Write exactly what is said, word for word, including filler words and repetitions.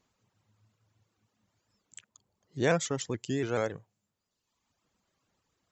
Я шашлыки жарю.